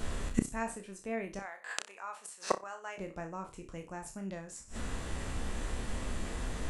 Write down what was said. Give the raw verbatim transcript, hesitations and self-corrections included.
This passage was very dark, but the offices were well lighted by lofty plate glass windows.